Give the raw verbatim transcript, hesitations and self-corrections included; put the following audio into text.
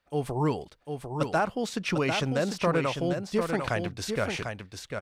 overruled. Overruled. But that whole situation whole then started situation a whole different, a kind, whole of different kind of discussion.